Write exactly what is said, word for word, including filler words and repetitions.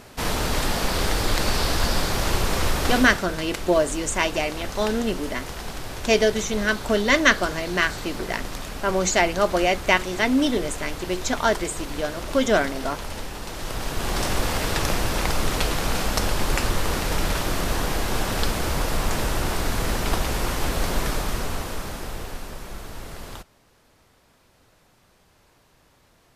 یا مکانهای بازی و سرگرمی قانونی بودن. تعدادشون هم کلاً مکانهای مخفی بودن و مشتری‌ها باید دقیقاً می‌دونستن که به چه آدرسی بیان و کجا رو نگاه.